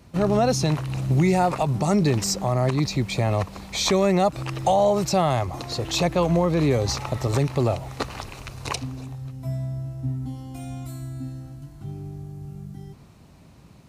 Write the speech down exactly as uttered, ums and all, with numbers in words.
Herbal medicine, we have abundance on our YouTube channel, showing up all the time. So check out more videos at the link below.